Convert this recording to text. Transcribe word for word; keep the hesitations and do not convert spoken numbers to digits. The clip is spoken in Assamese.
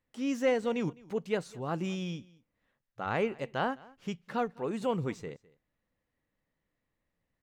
কি যে এজনী উৎপতীয়া ছোৱালী, তাইৰ এটা শিক্ষাৰ প্ৰয়োজন হৈছে।